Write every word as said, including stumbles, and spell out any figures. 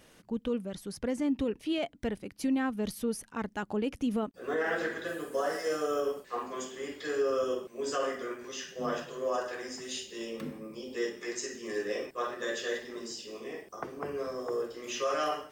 Trecutul versus prezentul, fie perfecțiunea versus arta colectivă. Noi anul trecut în Dubai am construit muza lui Brâncuș cu ajutorul a treizeci de mii de piețe din lemn, toate de aceeași dimensiune. Acum în Timișoara